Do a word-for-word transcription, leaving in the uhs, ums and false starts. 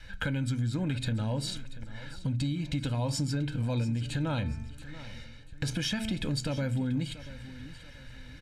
können sowieso nicht hinaus und die, die draußen sind, wollen nicht hinein. Es beschäftigt uns dabei wohl nicht,